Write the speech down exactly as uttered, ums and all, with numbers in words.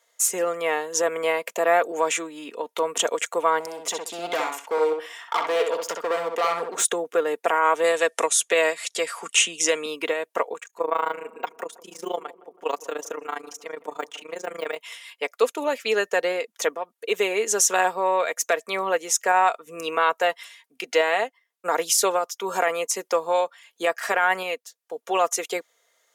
silně země, které uvažují o tom přeočkování třetí dávkou, aby od takového plánu ustoupili právě ve prospěch těch chudších zemí, kde je proočkován naprostý zlomek populace ve srovnání s těmi bohatšími zeměmi. Jak to v tuhle chvíli tedy třeba i vy ze svého expertního hlediska vnímáte, kde narýsovat tu hranici toho, jak chránit populaci v těch